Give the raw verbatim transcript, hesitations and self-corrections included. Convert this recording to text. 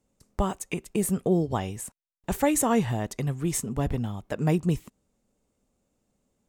But it isn't always. A phrase I heard in a recent webinar that made me th-